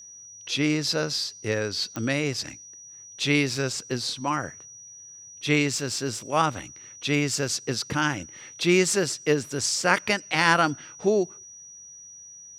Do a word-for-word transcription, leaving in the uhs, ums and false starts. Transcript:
Jesus is amazing. Jesus is smart. Jesus is loving. Jesus is kind. Jesus is the second Adam who